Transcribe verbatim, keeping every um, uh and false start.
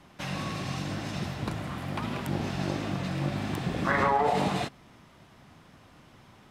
ไม่รู้